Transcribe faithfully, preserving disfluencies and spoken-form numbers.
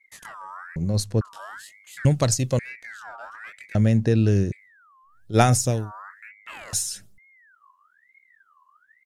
Nós podemos, não participa, realmente ele lança o